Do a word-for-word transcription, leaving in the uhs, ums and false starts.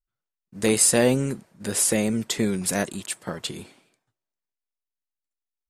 They sang the same tunes at each party.